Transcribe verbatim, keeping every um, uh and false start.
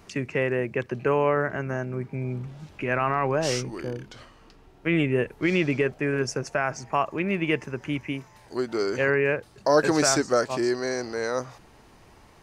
two K to get the door, and then we can get on our way. Sweet. We need to we need to get through this as fast as possible. We need to get to the P P we do. area. Or can we sit back here, man, now?